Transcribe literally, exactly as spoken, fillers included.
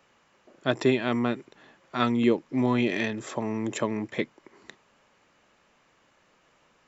Atin Amat Ang Yoke Mooi and Fong Chong Pik